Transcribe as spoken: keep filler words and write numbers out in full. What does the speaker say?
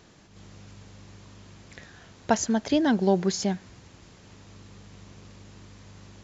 посмотри на глобусе